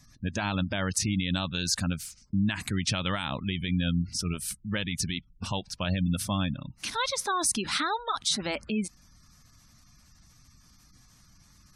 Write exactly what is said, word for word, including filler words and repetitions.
Nadal and Berrettini and others kind of knacker each other out, leaving them sort of ready to be pulped by him in the final. Can I just ask you, how much of it is